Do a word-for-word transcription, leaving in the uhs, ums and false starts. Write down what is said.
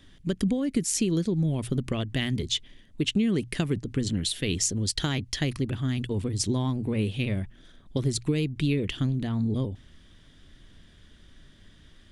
But the boy could see little more for the broad bandage, which nearly covered the prisoner's face and was tied tightly behind over his long grey hair, while his grey beard hung down low.